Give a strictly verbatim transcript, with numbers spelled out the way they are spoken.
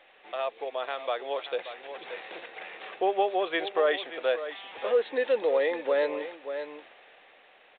I have brought my handbag and watch this. What, what was the inspiration for this? Well, isn't it annoying when when